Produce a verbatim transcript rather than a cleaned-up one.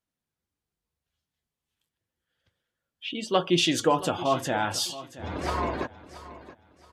She's lucky she's got a hot ass.